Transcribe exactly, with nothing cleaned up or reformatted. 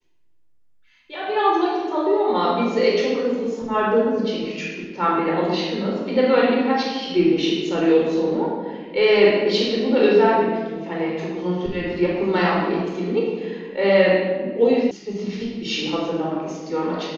Ya, biraz vakit alıyor ama biz, eee, çok hızlı sardığımız için küçüklükten beri alışkınız. Bir de, böyle, birkaç kişi birleşip sarıyoruz onu. Eee, şimdi bu da özel bir piknik, hani, çok uzun süredir yapılmayan bir etkinlik. Eee, o yüzden spesifik bir şey hazırlamak istiyorum açık